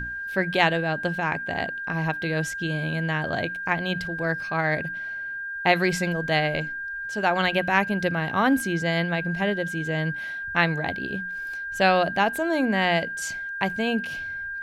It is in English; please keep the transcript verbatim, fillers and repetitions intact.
forget about the fact that I have to go skiing and that like I need to work hard every single day so that when I get back into my on season, my competitive season, I'm ready. So that's something that I think